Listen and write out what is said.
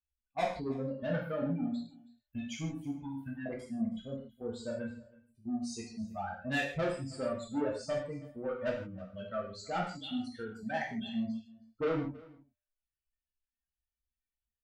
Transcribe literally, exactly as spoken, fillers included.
Upload the N F L news and True Football Fanatics News twenty-four seven, three sixty-five. And at Cousin Subs, we have something for everyone, like our Wisconsin cheese curds, mac and cheese, golden